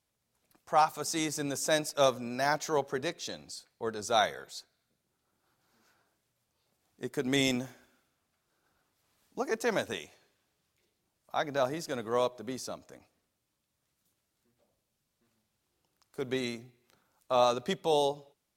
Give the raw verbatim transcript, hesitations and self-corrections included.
Prophecies in the sense of natural predictions or desires. It could mean, look at Timothy. I can tell he's going to grow up to be something. Could be uh, the people